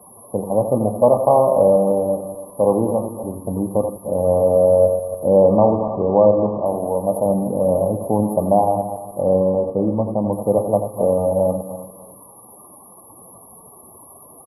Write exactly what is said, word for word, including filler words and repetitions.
في الحاجات المقترحة ترابيزة للكمبيوتر، ماوس وايرلس أو مثلا هيدفون سماعة، تلاقيه مثلا مقترح لك